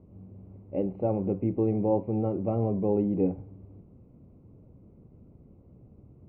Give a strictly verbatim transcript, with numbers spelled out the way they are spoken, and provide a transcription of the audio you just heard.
And some of the people involved were not vulnerable either.